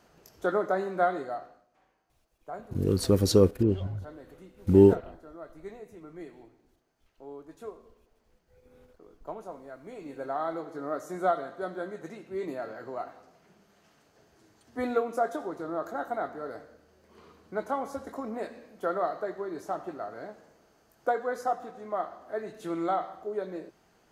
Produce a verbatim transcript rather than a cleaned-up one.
ကျွန်တော်တိုင်းရင်းသားတွေက ça fa ça più boh ကျွန်တော်ကဒီကနေ့အချိန်မမေ့ဘူးဟိုတချို့ခေါင်းဆောင်တွေကမေ့နေသလားလို့ကျွန်တော်ကစဉ်းစားတယ်ပြန်ပြန်ပြီးသတိပေးနေရတယ်အခုကပင်လုံစာချုပ်ကိုကျွန်တော်ကခဏခဏပြောတယ်၂၀၁၁ခုနှစ်ကျွန်တော်ကအတိုက်ပွဲတွေစဖြစ်လာတယ်တိုက်ပွဲစဖြစ်ပြီးမှအဲ့ဒီဂျွန်လ၉ရက်နေ့